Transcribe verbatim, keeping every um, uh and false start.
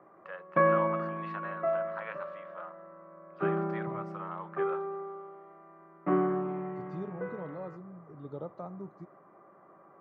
لو ما تخلينيش انام، فاهم؟ حاجه خفيفه زي فطير مثلا او كده. كتير ممكن والله العظيم اللي جربت عنده كتير